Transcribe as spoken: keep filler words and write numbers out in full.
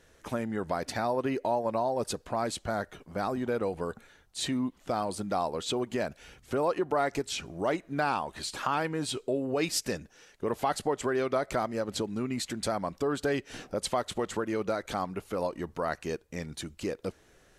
Claim your vitality. All in all, it's a prize pack valued at over two thousand dollars. So again, fill out your brackets right now because time is wasting. Go to fox sports radio dot com. You have until noon Eastern time on Thursday. That's fox sports radio dot com to fill out your bracket and to get a